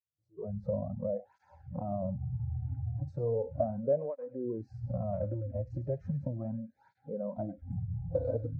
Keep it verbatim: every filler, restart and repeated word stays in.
and so on, right? Um, so and then what I do is uh, I do an edge detection for when, you know, I, at the